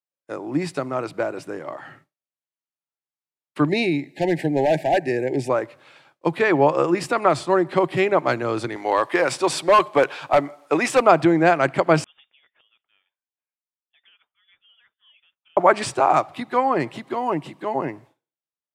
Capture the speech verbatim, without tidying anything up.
at least I'm not as bad as they are. For me, coming from the life I did, it was like, okay, well, at least I'm not snorting cocaine up my nose anymore. Okay, I still smoke, but I'm at least I'm not doing that, and I'd cut myself. Why'd you stop? Keep going, keep going, keep going.